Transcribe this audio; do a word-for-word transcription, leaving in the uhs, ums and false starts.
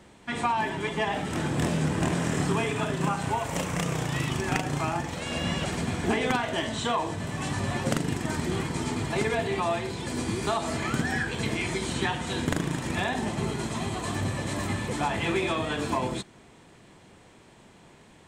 High five we get. So where you got his last watch? High five. Are you right then? So, are you ready, boys? No, it'll be shattered. Eh? Right, here we go then, folks.